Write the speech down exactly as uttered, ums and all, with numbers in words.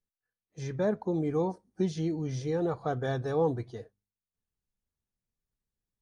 ji ber ku mirov bijî û jiyana xwe berdewam bike.